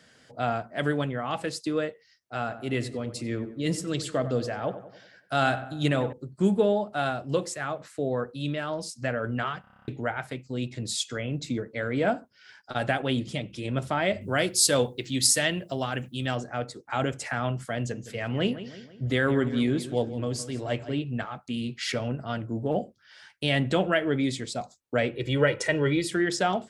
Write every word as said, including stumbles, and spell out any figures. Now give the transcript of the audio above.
uh, everyone in your office do it. Uh, it is going to instantly scrub those out. Uh, you know, Google uh, looks out for emails that are not graphically constrained to your area. Uh, that way you can't gamify it, right? So if you send a lot of emails out to out of town friends and family, their reviews will mostly likely not be shown on Google. And don't write reviews yourself, right? If you write ten reviews for yourself,